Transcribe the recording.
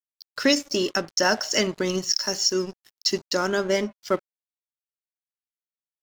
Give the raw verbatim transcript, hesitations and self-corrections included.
Christy abducts and brings Kasum to Donovan for